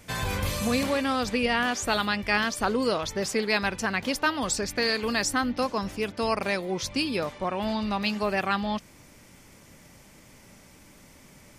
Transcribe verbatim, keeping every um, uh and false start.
Muy buenos días, Salamanca. Saludos de Silvia Merchan. Aquí estamos este lunes santo con cierto regustillo por un domingo de Ramos